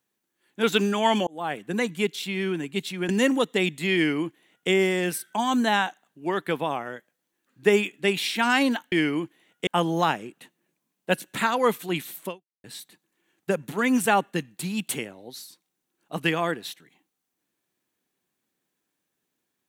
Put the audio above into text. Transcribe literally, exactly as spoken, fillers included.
There's a normal light. Then they get you and they get you. And then what they do is on that work of art, they, they shine you a light that's powerfully focused that brings out the details of the artistry.